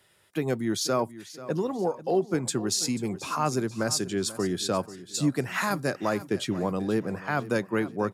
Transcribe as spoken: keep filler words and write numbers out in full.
of yourself and a little more open to receiving positive messages for yourself so you can have that life that you want to live and have that great work